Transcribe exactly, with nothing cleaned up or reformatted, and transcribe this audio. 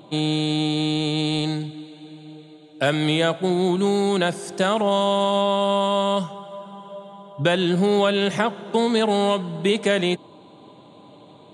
أم يقولون افتراه بل هو الحق من ربك لتنذر